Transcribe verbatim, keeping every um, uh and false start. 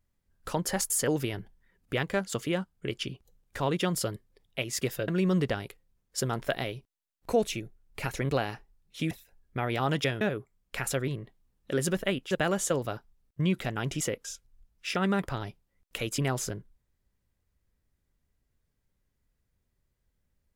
Contest Sylvian, Bianca Sophia Ricci, Carly Johnson, A. Skifford, Emily Mundydyke, Samantha A. Cortu, Catherine Blair, Huth, Mariana Jones, O. Catherine, Elizabeth H. Isabella Silva, Nuka ninety-six, Shy Magpie, Katie Nelson.